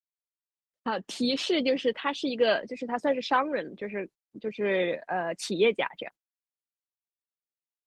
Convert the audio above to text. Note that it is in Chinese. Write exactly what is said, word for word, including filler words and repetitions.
好，提示就是他是一个就是他算是商人，就是就是，呃，企业家这样。